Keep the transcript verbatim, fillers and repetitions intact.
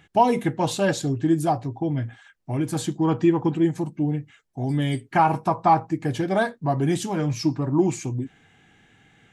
Poi che possa essere utilizzato come polizza assicurativa contro gli infortuni, come carta tattica, eccetera, va benissimo, è un super lusso.